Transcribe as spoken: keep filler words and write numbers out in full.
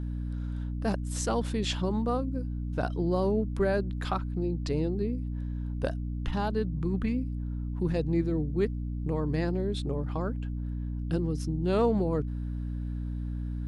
That selfish humbug, that low-bred cockney dandy, that padded booby who had neither wit nor manners nor heart, and was no more